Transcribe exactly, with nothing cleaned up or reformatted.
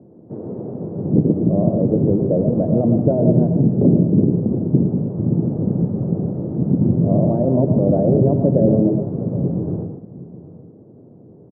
Rồi cái sự để các bạn Lâm Sơn ha. Đó, máy móc rồi đẩy dốc hết trơn luôn.